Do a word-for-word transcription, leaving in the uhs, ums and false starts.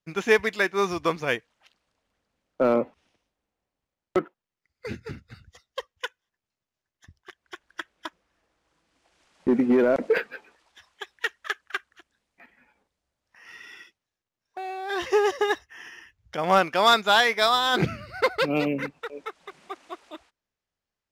ఎంతసేపు ఇట్లా అవుతుందో చూద్దాం సాయి. తిరిగిరా కమాన్ కమాన్ సాయి కమాన్.